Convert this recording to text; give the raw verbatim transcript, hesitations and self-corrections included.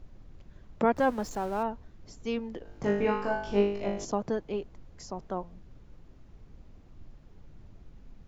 Prata Masala, Steamed Tapioca Cake and Salted Egg Sotong.